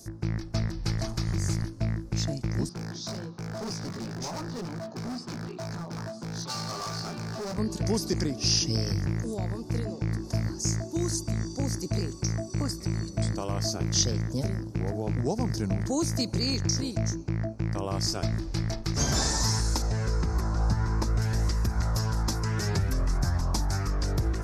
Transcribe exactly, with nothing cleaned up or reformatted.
Šeit pusti priču. U ovom trenutku pusti, pusti priču. Pusti priču. Talasaj. Šetnja. U ovom, u ovom trenutku. Pusti priču. Priču. Talasaj.